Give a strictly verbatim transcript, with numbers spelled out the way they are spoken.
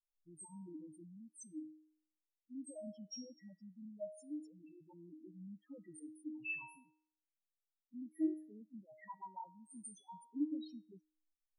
Wir sammeln Definitionen. Diese Entität hat die Simulationsumgebung mit ihren Naturgesetzen erschaffen. Die fünf Wesen der Kabbalah ließen sich als unterschiedlich